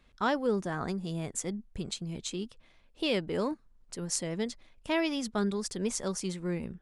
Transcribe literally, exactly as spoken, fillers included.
"I will, darling," he answered, pinching her cheek. "Here, Bill," to a servant, "carry these bundles to Miss Elsie's room."